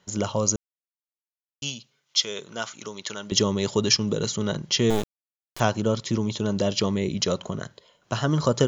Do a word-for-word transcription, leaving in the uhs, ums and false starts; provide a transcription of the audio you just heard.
از لحاظ چه نفعی رو میتونن به جامعه خودشون برسونن، چه تغییراتی رو میتونن در جامعه ایجاد کنن. به همین خاطر